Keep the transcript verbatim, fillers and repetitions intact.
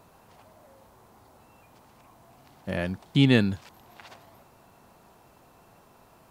And Keenan